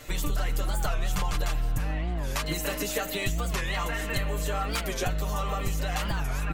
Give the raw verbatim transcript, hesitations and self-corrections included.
Wiesz, tutaj to nastawisz mordę. Niestety świat mnie już pozmieniał. Nie mów, że mam nie pić alkohol, mam już D N A.